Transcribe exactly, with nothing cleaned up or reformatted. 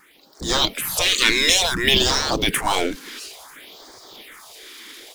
Il y a mille milliards d'étoiles.